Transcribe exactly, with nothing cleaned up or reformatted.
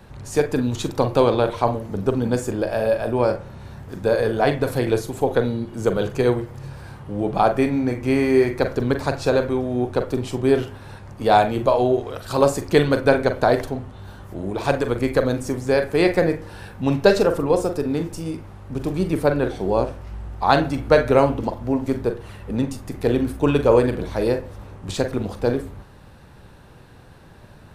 سياده المشير طنطاوي الله يرحمه من ضمن الناس اللي قالوها ده اللعيب ده فيلسوف، هو كان زملكاوي، وبعدين جه كابتن مدحت شلبي وكابتن شوبير يعني بقوا خلاص الكلمه الدارجه بتاعتهم، ولحد ما جه كمان سيف زاهر. فهي كانت منتشره في الوسط ان انت بتجيدي فن الحوار، عندك باك جراوند مقبول جدا ان انت تتكلمي في كل جوانب الحياه بشكل مختلف.